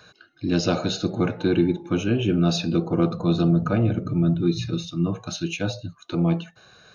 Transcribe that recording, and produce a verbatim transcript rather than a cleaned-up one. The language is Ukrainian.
Для захисту квартири від пожежі внаслідок короткого замикання рекомендується установка сучасних автоматів.